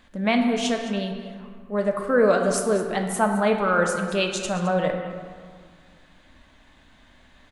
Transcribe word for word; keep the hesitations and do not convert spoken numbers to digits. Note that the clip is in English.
The men who shook me were the crew of the sloop and some laborers engaged to unload it.